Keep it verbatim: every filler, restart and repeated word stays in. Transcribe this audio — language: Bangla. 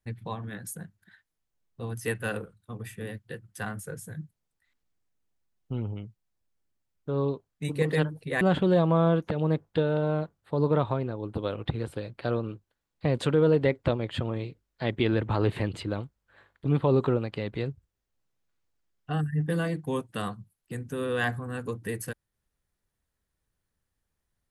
ফর্মে আছে, তো জেতার অবশ্যই একটা চান্স আছে। হুম হুম। তো ফুটবল ক্রিকেটের ছাড়া কি আ- আসলে আমার তেমন একটা ফলো করা হয় না বলতে পারো, ঠিক আছে। কারণ হ্যাঁ, ছোটবেলায় দেখতাম, এক সময় আইপিএল এর ভালোই ফ্যান ছিলাম। তুমি ফলো করো নাকি আইপিএল? আইপিএল আগে করতাম, কিন্তু এখন আর করতে ইচ্ছা